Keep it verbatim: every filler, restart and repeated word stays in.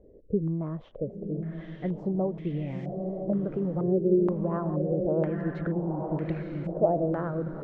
He gnashed his teeth and smote the air, and looking wildly around with eyes which gleamed through the darkness, cried aloud,